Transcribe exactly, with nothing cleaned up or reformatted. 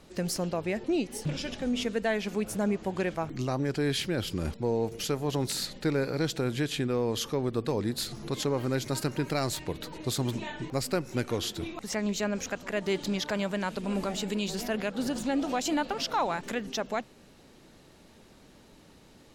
w tym Sądowie? Nic. Troszeczkę mi się wydaje, że wójt z nami pogrywa. Dla mnie to jest śmieszne, bo przewożąc tyle resztę dzieci do szkoły, do Dolic, to trzeba wynająć następny transport. To są następne koszty. Specjalnie wziąłem na przykład kredyt mieszkaniowy na to, bo mogłam się wynieść do Stargardu ze względu właśnie na tą szkołę. Kredyt trzeba płacić.